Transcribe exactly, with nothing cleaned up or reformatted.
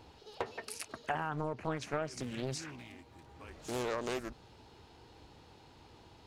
Ah, more points for us to use. Yeah, I made it.